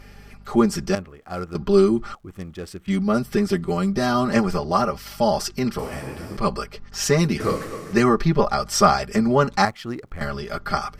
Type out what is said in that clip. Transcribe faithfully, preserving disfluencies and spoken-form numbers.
Coincidentally, out of the blue, within just a few months, things are going down, and with a lot of false info handed to the public. Sandy Hook, there were people outside, and one actually apparently a cop,